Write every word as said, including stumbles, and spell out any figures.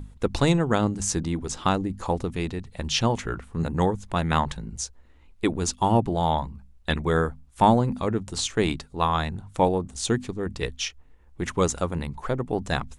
The plain around the city was highly cultivated and sheltered from the north by mountains. It was oblong, and where, falling out of the straight line, followed the circular ditch, which was of an incredible depth,